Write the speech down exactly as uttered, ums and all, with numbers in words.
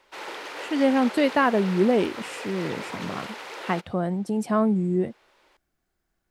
世界上最大的鱼类是什么？海豚、金枪鱼。